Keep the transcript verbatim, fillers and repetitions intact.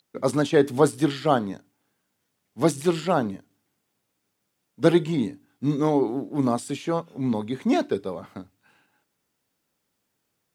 означает воздержание. Воздержание. Дорогие, но у нас еще у многих нет этого.